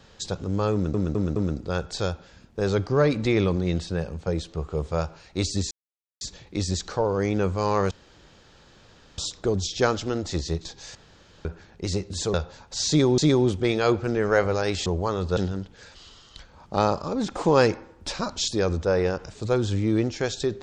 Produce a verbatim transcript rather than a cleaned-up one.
At the moment, moment, moment that uh, there's a great deal on the internet and Facebook of uh, is this is this coronavirus God's judgment? Is it is it sort of seals seals being opened in Revelation or one of them? And uh, I was quite touched the other day. Uh, for those of you interested,